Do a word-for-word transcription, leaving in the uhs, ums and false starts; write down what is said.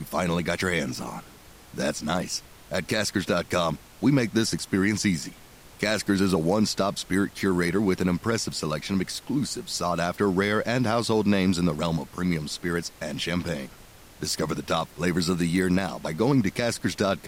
you finally got your hands on. That's nice. At Caskers dot com, we make this experience easy. Caskers is a one-stop spirit curator with an impressive selection of exclusive, sought-after, rare, and household names in the realm of premium spirits and champagne. Discover the top flavors of the year now by going to Caskers dot com.